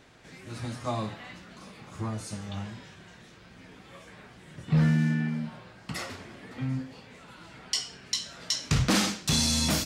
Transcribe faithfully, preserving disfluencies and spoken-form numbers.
This one's called Crossing Line.